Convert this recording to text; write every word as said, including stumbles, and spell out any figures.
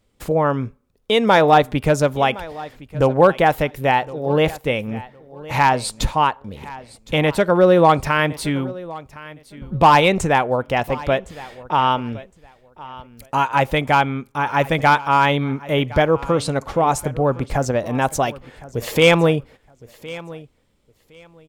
form in my life because of like because the work like ethic that lifting that has taught me. And it took a really long time to really long time to buy into that work ethic, but um Um, I, I think I'm. I, I think I, I'm a better person across the board because of it, and that's like with family, with family, with family,